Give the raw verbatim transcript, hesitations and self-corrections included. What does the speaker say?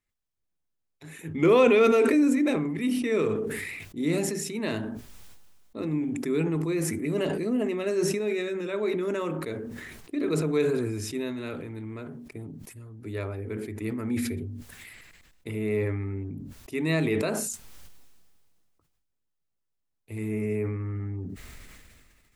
No, no, no, que asesina, brígido. Y es asesina. Un tiburón no puede ser. Es, una- es un animal asesino que vive en el agua y no una orca. ¿Qué otra cosa puede ser asesina en, la- en el mar? Que, ya, vale, perfecto. Y es mamífero. Eh, ¿tiene aletas? Eh,